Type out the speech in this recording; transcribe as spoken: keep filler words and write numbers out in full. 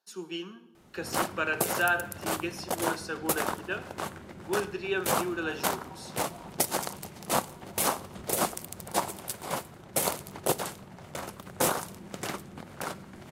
Sovint, que si per atzar tinguéssim una segona vida, voldríem viure-la junts.